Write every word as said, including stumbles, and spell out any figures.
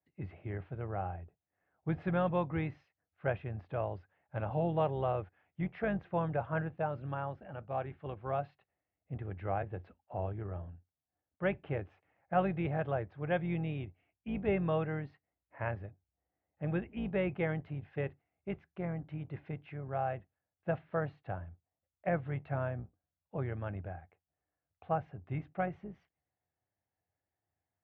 is here for the ride. With some elbow grease, fresh installs, and a whole lot of love, you transformed one hundred thousand miles and a body full of rust into a drive that's all your own. Brake kits, L E D headlights, whatever you need, eBay Motors has it. And with eBay Guaranteed Fit, it's guaranteed to fit your ride the first time, every time, or your money back. Plus, at these prices,